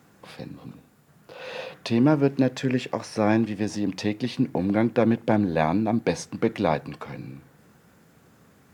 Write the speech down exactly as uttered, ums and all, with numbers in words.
finden. Thema wird natürlich auch sein, wie wir sie im täglichen Umgang damit beim Lernen am besten begleiten können.